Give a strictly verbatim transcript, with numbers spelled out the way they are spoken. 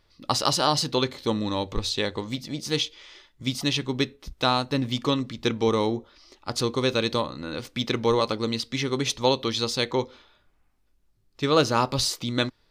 Asi, asi, asi tolik k tomu, no, prostě jako víc, víc než, víc než jakoby ta, ten výkon Peterborough a celkově tady to v Peterborough a takhle mě spíš jakoby štvalo to, že zase jako ty vole zápas s týmem,